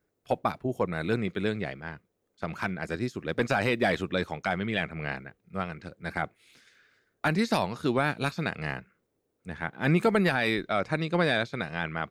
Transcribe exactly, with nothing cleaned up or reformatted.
พบปะผู้คนมาเรื่องนี้เป็นเรื่องใหญ่มากสำคัญอาจจะที่สุดเลยเป็นสาเหตุใหญ่สุดเลยของการไม่มีแรงทำงานนะว่างั้นเถอะนะครับอันที่สองก็คือว่าลักษณะงานนะครับอันนี้ก็บรรยายเอ่อท่านนี้ก็บรรยายลักษณะงานมา